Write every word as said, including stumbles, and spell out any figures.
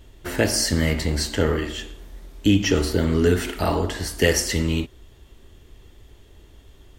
Fascinating stories. Each of them lived out his destiny.